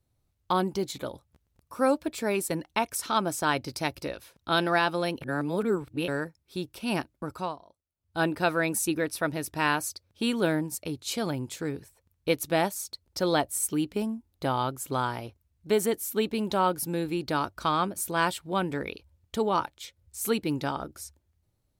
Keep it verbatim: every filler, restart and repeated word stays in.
On Digital, Crowe portrays an ex-homicide detective, unraveling a murder he can't recall. Uncovering secrets from his past, he learns a chilling truth. It's best to let sleeping dogs lie. Visit sleeping dogs movie dot com slash Wondery to watch Sleeping Dogs.